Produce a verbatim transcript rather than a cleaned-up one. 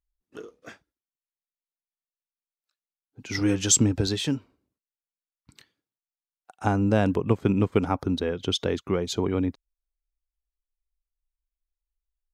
Just readjust my position. And then, but nothing, nothing happens here. It just stays grey. So what you need